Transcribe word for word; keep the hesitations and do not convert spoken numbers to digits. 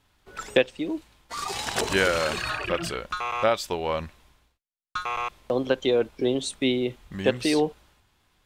Jet fuel? Yeah, that's it. That's the one. Don't let your dreams be memes? Jet fuel.